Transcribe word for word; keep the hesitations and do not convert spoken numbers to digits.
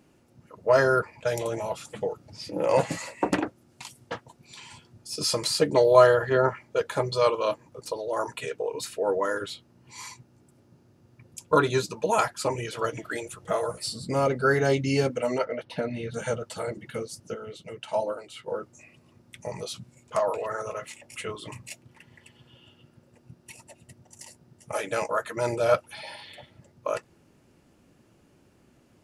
wire dangling off the board. So this is some signal wire here that comes out of a, it's an alarm cable. It was four wires. Already used the black, so I'm going to use red and green for power. This is not a great idea, but I'm not going to tend these ahead of time because there is no tolerance for it on this power wire that I've chosen. I don't recommend that, but